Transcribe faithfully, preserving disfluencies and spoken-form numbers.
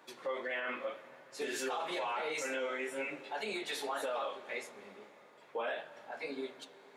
program of to just copy and paste for no reason. I think you just want to so, copy and paste maybe. What? I think you